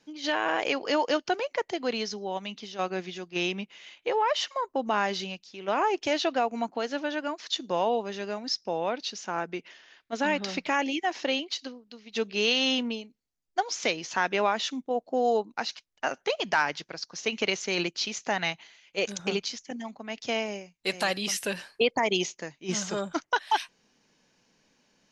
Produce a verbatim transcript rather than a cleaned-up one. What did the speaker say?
Já, eu, eu, eu também categorizo o homem que joga videogame. Eu acho uma bobagem aquilo. Ai, quer jogar alguma coisa, vai jogar um futebol, vai jogar um esporte, sabe? Mas, ai, tu Aham. ficar ali na frente do, do videogame, não sei, sabe? Eu acho um pouco. Acho que ah, tem idade para as coisas, sem querer ser elitista, né? É, Aham. elitista não, como é que é? É, quando- Etarista. Etarista, isso. Aham.